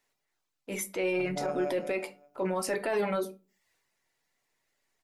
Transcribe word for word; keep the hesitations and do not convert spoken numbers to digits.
este, en Ah, Chapultepec, como cerca de unos